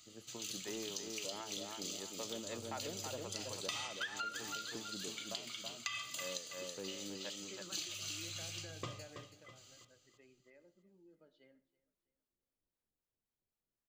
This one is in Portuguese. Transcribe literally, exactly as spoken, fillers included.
Discurso de Deus, ah, enfim, eu tô vendo, ele sabendo que tá fazendo coisa errada, discurso de Deus, sabe? É, isso aí não é. No caso da galera que tá lá na C P I dela, tudo evangélico.